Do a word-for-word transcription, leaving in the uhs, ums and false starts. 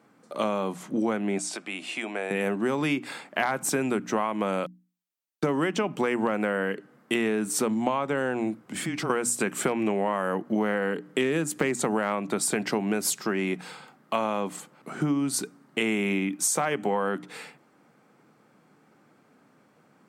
of what it means to be human and really adds in the drama. The original Blade Runner is a modern futuristic film noir where it is based around the central mystery of who's a cyborg